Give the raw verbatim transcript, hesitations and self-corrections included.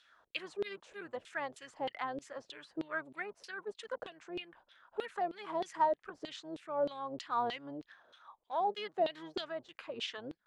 It is really true that Francis had ancestors who were of great service to the country, and her family has had positions for a long time, and all the advantages of education.